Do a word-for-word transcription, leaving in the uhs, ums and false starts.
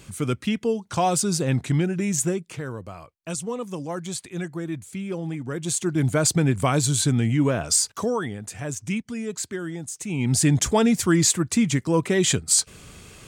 for the people, causes, and communities they care about. As one of the largest integrated fee-only registered investment advisors in the U S, Corient has deeply experienced teams in twenty-three strategic locations.